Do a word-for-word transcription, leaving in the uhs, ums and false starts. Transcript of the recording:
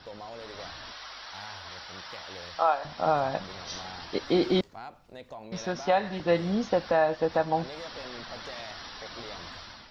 ตัวเมาส์เลยดีกว่าอ่าเดี๋ยวผมแกะเลย Ouais, ouais. Et, et, et... ปั๊บในกล่องมีอะไรบ้าง social des amis, ça t'a, ça t'a manqué.